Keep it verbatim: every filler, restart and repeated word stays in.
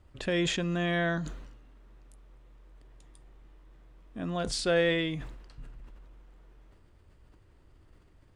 Rotation there. And let's say